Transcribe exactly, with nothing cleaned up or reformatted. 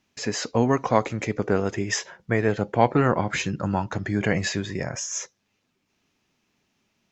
Its overclocking capabilities made it a popular option among computer enthusiasts.